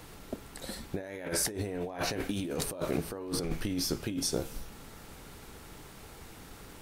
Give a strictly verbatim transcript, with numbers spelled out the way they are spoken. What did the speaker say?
Now I gotta sit here and watch him eat a fucking frozen piece of pizza.